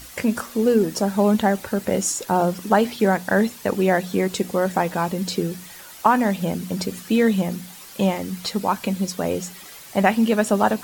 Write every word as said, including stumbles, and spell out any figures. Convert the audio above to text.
concludes our whole entire purpose of life here on earth, that we are here to glorify God and to honor him and to fear him and to walk in his ways. And that can give us a lot of